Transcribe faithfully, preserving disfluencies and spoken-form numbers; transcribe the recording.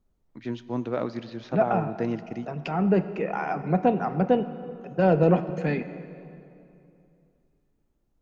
جيمس بوند بقى و007 لا، ودانيال كريج. ده انت عندك عامة عامة، ده ده لوحده كفاية.